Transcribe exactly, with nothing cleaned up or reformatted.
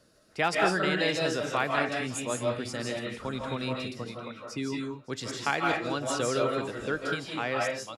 Teoscar Hernandez has a five nineteen slugging percentage from twenty twenty to twenty twenty-two, which is tied with Juan Soto for the thirteenth highest